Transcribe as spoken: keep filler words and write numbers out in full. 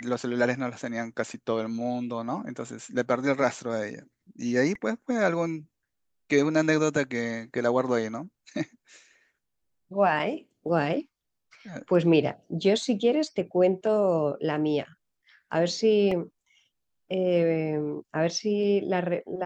los celulares no los tenían casi todo el mundo, ¿no? Entonces le perdí el rastro a ella. Y ahí pues fue algún, que una anécdota que, que la guardo ahí, ¿no? Guay, guay. Pues mira, yo si quieres te cuento la mía. A ver si, eh, a ver si la, la